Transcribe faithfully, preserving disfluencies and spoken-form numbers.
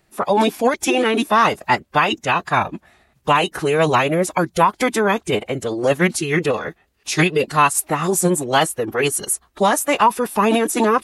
for only fourteen ninety-five at Byte dot com. Byte clear aligners are doctor-directed and delivered to your door. Treatment costs thousands less than braces. Plus, they offer financing options.